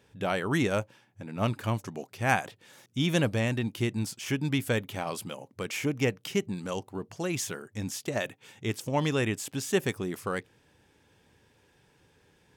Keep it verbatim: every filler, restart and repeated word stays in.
diarrhea, and an uncomfortable cat. Even abandoned kittens shouldn't be fed cow's milk, but should get kitten milk replacer instead. It's formulated specifically for a